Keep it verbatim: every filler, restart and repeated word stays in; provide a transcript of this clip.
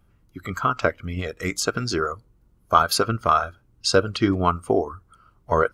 You can contact me at eight seven zero, five seven five, seven two one four or at